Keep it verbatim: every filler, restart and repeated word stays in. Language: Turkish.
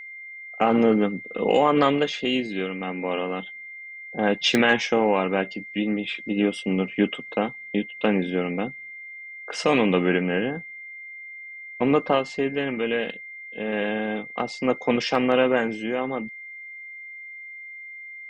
Anladım. O anlamda şey izliyorum ben bu aralar. Ee, Çimen Show var, belki bilmiş biliyorsundur, YouTube'da. YouTube'dan izliyorum ben. Kısa onun da bölümleri. Onu da tavsiye ederim, böyle e, aslında konuşanlara benziyor ama